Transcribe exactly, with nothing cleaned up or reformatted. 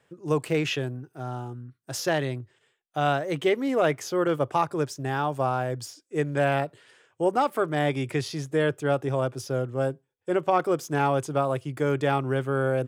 location, um, a setting, uh, it gave me like sort of Apocalypse Now vibes in that, well, not for Maggie because she's there throughout the whole episode, but in Apocalypse Now, it's about like you go down river and